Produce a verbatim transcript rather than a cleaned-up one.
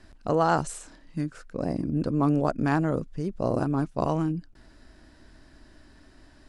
"Alas," he exclaimed, "among what manner of people am I fallen?"